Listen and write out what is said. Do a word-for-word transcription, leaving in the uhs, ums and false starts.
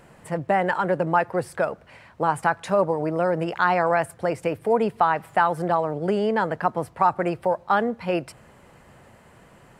have been under the microscope. Last October, we learned the I R S placed a forty-five thousand dollar lien on the couple's property for unpaid